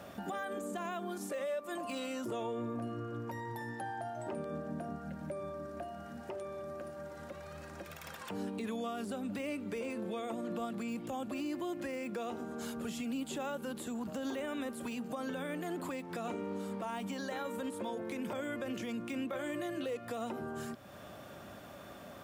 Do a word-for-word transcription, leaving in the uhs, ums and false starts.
Once I was seven years old. It was a big, big world, but we thought we were bigger, pushing each other to the limits. We were learning quicker. By eleven, smoking herb and drinking burning liquor.